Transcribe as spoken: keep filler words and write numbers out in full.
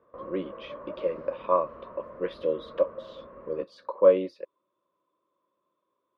The Reach became the heart of Bristol's docks with its quays